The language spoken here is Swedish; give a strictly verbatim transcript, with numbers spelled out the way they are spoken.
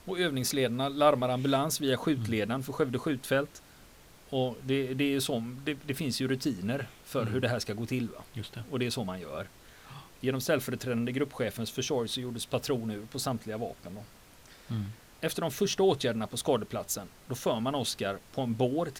Och övningsledarna larmar ambulans via skjutledaren för Skövde skjutfält. Och det, det är som, det, det finns ju rutiner för mm. hur det här ska gå till. Va? Just det. Och det är så man gör. Genom ställföreträdande gruppchefens försorg så gjordes patron ur på samtliga vapen. Då. Mm. Efter de första åtgärderna på skadeplatsen, då för man Oskar på en bår